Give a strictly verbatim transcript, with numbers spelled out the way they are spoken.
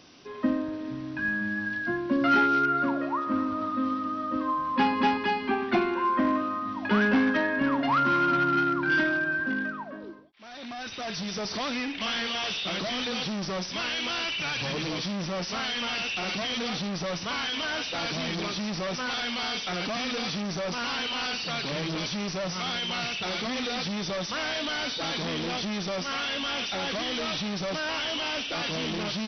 Jesus, call him my master, call him Jesus, my master, call him Jesus, my master, call him Jesus, my master, call him Jesus, my master, call him Jesus, my master, call him Jesus, my master, call him Jesus, my master, call him Jesus, my master, call him Jesus, my master, call him Jesus.